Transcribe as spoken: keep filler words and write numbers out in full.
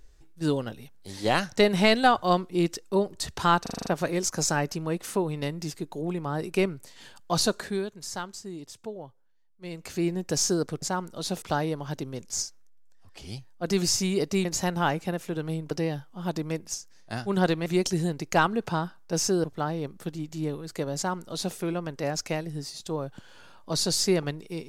vidunderlig. Ja. Den handler om et ungt par, der forelsker sig. De må ikke få hinanden, de skal grueligt meget igennem. Og så kører den samtidig et spor med en kvinde, der sidder på sammen, og så plejehjem og har demens. Okay. Og det vil sige, at det, han har ikke, han er flyttet med hende på der og har demens. Ja. Hun har det med virkeligheden, det gamle par, der sidder på plejehjem, fordi de skal være sammen, og så følger man deres kærlighedshistorie, og så ser man øh,